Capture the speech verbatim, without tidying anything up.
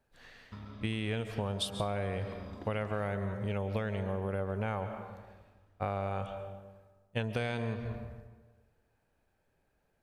be influenced by whatever I'm, you know, learning or whatever now. Uh, and then